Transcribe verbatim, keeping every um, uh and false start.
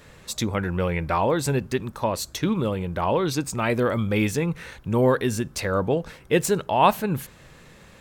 It's two hundred million dollars, and it didn't cost two million dollars. It's neither amazing nor is it terrible. It's an often